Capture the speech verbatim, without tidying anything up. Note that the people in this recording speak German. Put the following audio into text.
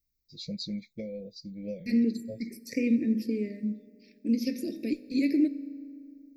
Das ist schon ziemlich clever, was du dir da Ich kann eigentlich es gemacht hast. extrem empfehlen. Und ich habe es auch bei ihr gemacht.